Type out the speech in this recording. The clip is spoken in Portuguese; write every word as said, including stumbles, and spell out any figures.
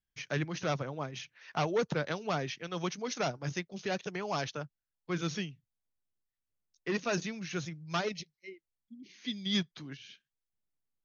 Aí ele mostrava, é um as. A outra é um as. Eu não vou te mostrar, mas tem que confiar que também é um as, tá? Coisa assim. Ele fazia uns, assim, mind games infinitos.